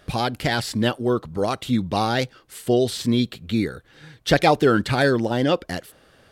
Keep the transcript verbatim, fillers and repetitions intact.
podcast network brought to you by Full Sneak Gear. Check out their entire lineup at